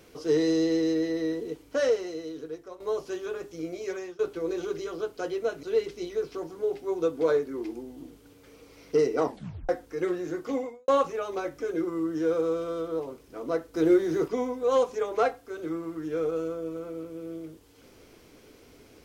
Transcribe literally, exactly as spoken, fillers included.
Hey, je vais commencer, je vais finir, et je tourne et je vire, je taille ma vie, les filles, je chauffe mon four de bois et d'eau. Et en ma quenouille, je cours en filant ma quenouille. Dans ma quenouille, je cours en filant ma quenouille.